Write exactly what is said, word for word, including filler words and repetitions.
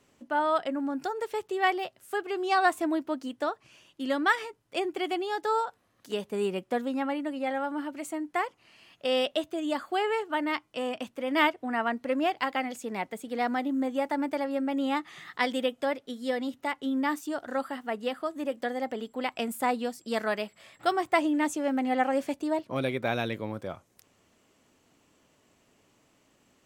participado en un montón de festivales, fue premiado hace muy poquito, y lo más entretenido de todo, que este director viñamarino, que ya lo vamos a presentar, eh, este día jueves van a eh, estrenar una avant premiere acá en el Cinearte, así que le vamos a dar inmediatamente la bienvenida al director y guionista Ignacio Rojas Vallejos, director de la película Ensayos y Errores. ¿Cómo estás, Ignacio? Bienvenido a la Radio Festival. Hola, ¿qué tal, Ale? ¿Cómo te va?